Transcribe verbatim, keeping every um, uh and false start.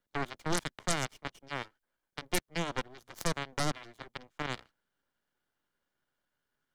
There was a terrific crash much nearer, and Dick knew that it was the Southern batteries opening fire.